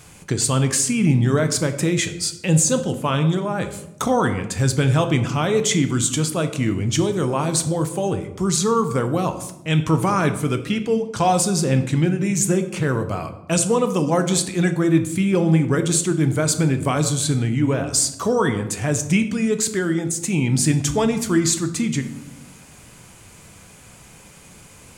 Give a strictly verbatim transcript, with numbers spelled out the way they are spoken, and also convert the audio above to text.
Focus on exceeding your expectations and simplifying your life. Corient has been helping high achievers just like you enjoy their lives more fully, preserve their wealth, and provide for the people, causes, and communities they care about. As one of the largest integrated fee-only registered investment advisors in the U S, Corient has deeply experienced teams in twenty-three strategic